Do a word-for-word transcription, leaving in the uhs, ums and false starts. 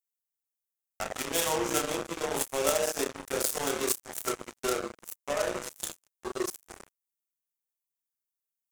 A primeira obviamente vamos falar essa educação e responsabilidade dos pais, todas